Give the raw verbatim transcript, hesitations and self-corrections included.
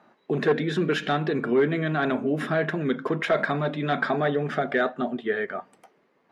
Unter diesem bestand in Gröningen eine Hofhaltung mit Kutscher, Kammerdiener, Kammerjungfer, Gärtner und Jäger.